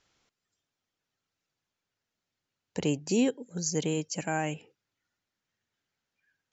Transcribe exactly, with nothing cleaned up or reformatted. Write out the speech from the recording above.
приди узреть рай